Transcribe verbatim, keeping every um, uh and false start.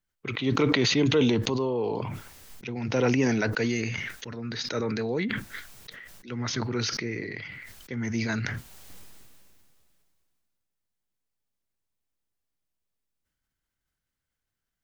porque yo creo que siempre le puedo preguntar a alguien en la calle por dónde está, dónde voy. Lo más seguro es que, que me digan.